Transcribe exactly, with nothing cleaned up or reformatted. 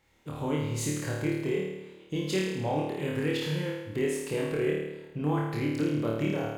ᱦᱚᱭ ᱦᱤᱸᱥᱤᱫ ᱠᱷᱟᱹᱛᱤᱨ ᱛᱮ ᱤᱧ ᱪᱮᱫ ᱢᱟᱣᱩᱱᱴ ᱮᱵᱷᱟᱨᱮᱥᱴ ᱨᱮ ᱵᱮᱥ ᱠᱮᱢᱯ ᱨᱮ ᱱᱚᱶᱟ ᱴᱨᱤᱯ ᱫᱚᱧ ᱵᱟᱹᱛᱤᱞᱟ ?